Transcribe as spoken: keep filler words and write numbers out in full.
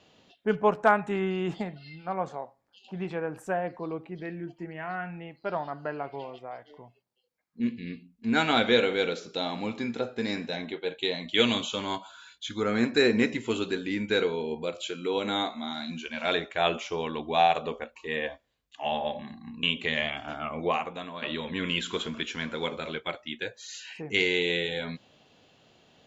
più importanti, non lo so, chi dice del secolo, chi degli ultimi anni, però una bella cosa, ecco. Mm-mm. No, no, è vero, è vero, è stata molto intrattenente anche perché anch'io non sono sicuramente né tifoso dell'Inter o Barcellona, ma in generale il calcio lo guardo perché ho amici che eh, lo guardano e io mi unisco semplicemente a guardare le partite. Sì. E